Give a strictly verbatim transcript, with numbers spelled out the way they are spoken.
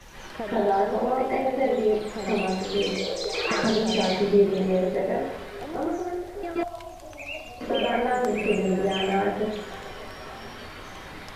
Ama